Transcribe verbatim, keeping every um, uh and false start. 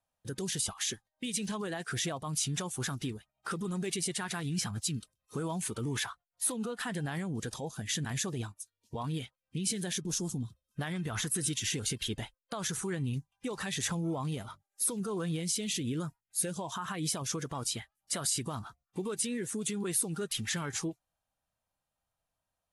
的都是小事，毕竟他未来可是要帮秦昭扶上帝位，可不能被这些渣渣影响了进度。回王府的路上，宋哥看着男人捂着头很是难受的样子。王爷，您现在是不舒服吗？男人表示自己只是有些疲惫。倒是夫人您又开始称吴王爷了。宋哥闻言先是一愣，随后哈哈一笑，说着抱歉，叫习惯了。不过今日夫君为宋哥挺身而出，